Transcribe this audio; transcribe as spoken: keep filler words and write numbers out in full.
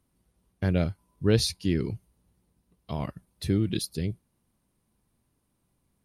and a rescue are two distinct